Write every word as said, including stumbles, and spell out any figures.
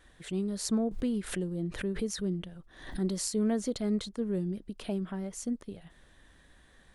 evening, a small bee flew in through his window, and as soon as it entered the room it became Hyacinthia.